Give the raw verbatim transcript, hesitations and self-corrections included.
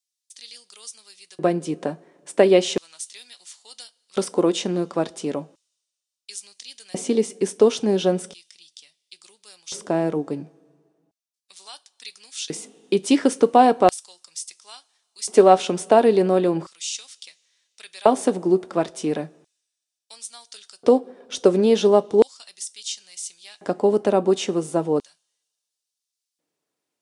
Застрелил грозного вида бандита, стоящего на стреме у входа в раскуроченную квартиру. Изнутри доносились истошные женские крики и грубая мужская ругань. Влад, пригнувшись и тихо ступая по осколкам стекла, устилавшим старый линолеум хрущевки, пробирался вглубь квартиры. Он знал только то, что в ней жила плохо обеспеченная семья какого-то рабочего с завода.